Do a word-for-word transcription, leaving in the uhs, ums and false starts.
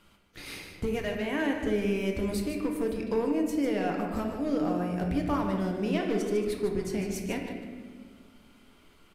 Det kan da være, at øh, du måske kunne få de unge til at, at komme ud og, og bidrage med noget mere, hvis det ikke skulle betale skat.